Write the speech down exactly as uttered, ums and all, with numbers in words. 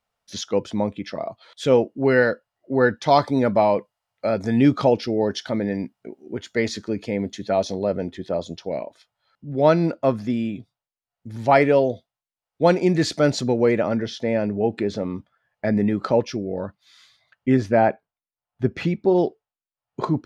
the Scopes monkey trial. So we're we're talking about uh, the new culture war, which coming in, which basically came in two thousand eleven, two thousand twelve. One of the vital, one indispensable way to understand wokeism and the new culture war is that the people who